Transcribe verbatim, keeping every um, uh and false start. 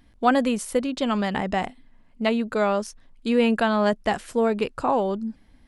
One of these city gentlemen, I bet. Now you girls, you ain't gonna let that floor get cold.